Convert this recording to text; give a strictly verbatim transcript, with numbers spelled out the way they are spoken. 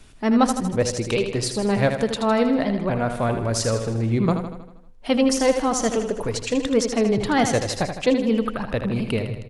I must investigate this when I have the time and when I find myself in the humour. Having so far settled the question to his own entire satisfaction, he looked up at me again.